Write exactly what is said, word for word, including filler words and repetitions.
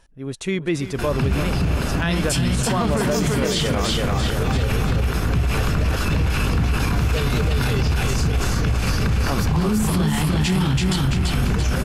He was too busy to bother with me. His anger swung on those who get on, get on, get on. I was on the flag, drunk, drunk.